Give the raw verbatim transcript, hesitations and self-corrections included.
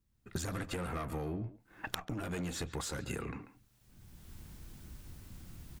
Zavrtěl hlavou a unaveně se posadil.